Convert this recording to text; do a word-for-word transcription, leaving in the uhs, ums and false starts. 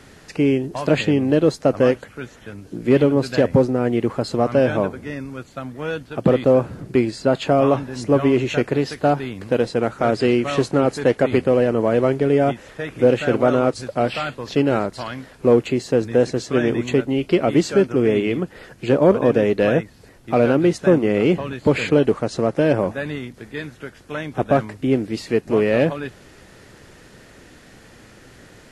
strašný nedostatek vědomosti a poznání Ducha Svatého. A proto bych začal slovy Ježíše Krista, které se nacházejí v šestnácté kapitole Janova Evangelia, verše dvanáct až třináct. Loučí se zde se svými učedníky a vysvětluje jim, že on odejde, ale namísto něj pošle Ducha Svatého. A pak jim vysvětluje,